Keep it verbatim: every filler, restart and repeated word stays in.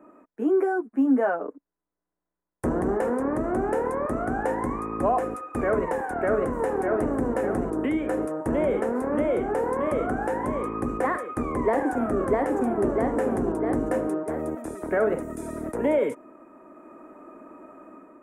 Bingo, bingo. Oh, there it is, there it is, there it is, there it is. Lee, Lee, Lee, Lee, Lee. Ah, luxury, luxury, luxury, luxury, luxury. There it is. Lee.